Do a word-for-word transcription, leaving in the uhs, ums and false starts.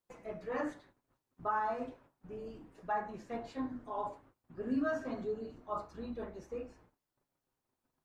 addressed by the by the section of grievous injury of three twenty-six